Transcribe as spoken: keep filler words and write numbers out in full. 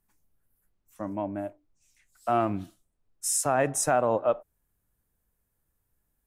for a moment. Um, side saddle up.